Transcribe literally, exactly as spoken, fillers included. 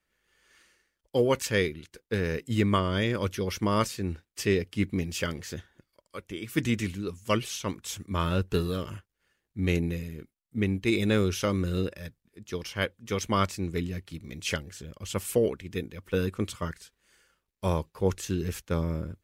overtalt øh, E M I og George Martin til at give dem en chance. Og det er ikke, fordi det lyder voldsomt meget bedre, men, øh, men det ender jo så med, at George, George Martin vælger at give dem en chance, og så får de den der pladekontrakt, og kort tid efter